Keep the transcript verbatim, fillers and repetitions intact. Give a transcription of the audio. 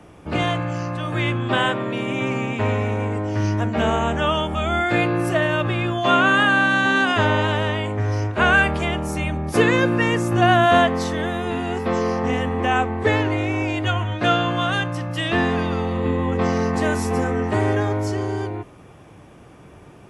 To remind me I'm not over it. Tell me why I can't seem to face the truth, and I really don't know what to do. Just a little too